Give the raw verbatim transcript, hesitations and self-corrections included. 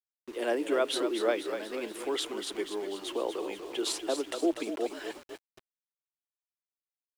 And I think you're absolutely right. And I think enforcement is a big role as well, that we just haven't told people